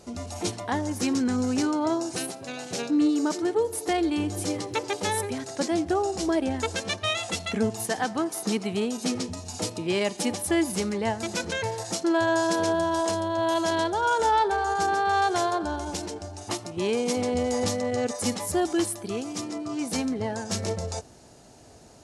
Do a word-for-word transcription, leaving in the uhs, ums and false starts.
А земную ось мимо плывут столетия, спят подо льдом моря, трутся обось медведи, вертится земля. Ла-ла-ла-ла-ла-ла, вертится быстрее земля.